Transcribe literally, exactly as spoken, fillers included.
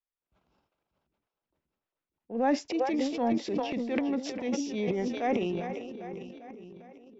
Властитель солнца, четырнадцатая серия, Корея.